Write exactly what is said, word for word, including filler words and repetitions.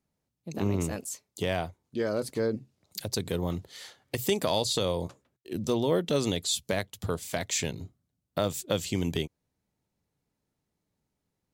if that mm. makes sense. Yeah. Yeah, that's good. That's a good one. I think also the Lord doesn't expect perfection of, of human beings.